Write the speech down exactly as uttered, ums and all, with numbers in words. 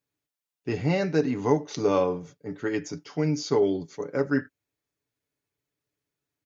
The hand that evokes love and creates a twin soul for every